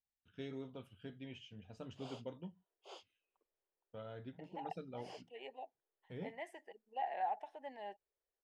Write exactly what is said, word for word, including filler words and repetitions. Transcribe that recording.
الخير ويفضل في الخير، دي مش مش حاسسها، مش لوجيك برضو. فدي ممكن لا، مثلا لو الناس الطيبة، ايه. الناس الت- لا اعتقد ان